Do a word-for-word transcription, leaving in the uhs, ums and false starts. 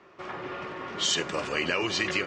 C'est pas vrai, il a osé dire...